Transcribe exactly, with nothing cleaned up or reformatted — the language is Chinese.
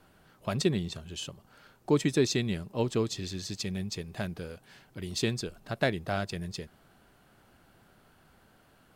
环境的影响是什么？过去这些年，欧洲其实是节能减碳的领先者，他带领大家节能减